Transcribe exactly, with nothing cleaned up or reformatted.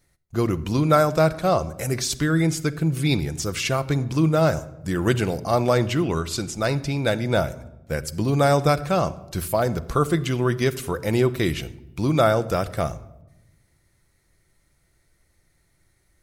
Go to Blue Nile dot com and experience the convenience of shopping Blue Nile, the original online jeweler since nineteen ninety-nine. That's Blue Nile dot com to find the perfect jewelry gift for any occasion. Blue Nile dot com.